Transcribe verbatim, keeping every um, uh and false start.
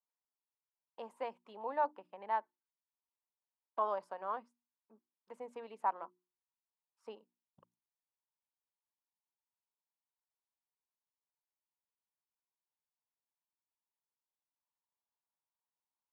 ese estímulo que genera todo eso, ¿no? Es desensibilizarlo. Sí.